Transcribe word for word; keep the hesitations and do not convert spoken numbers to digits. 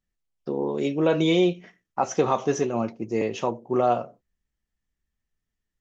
তো এইগুলা নিয়েই আজকে ভাবতেছিলাম আর কি, যে সবগুলা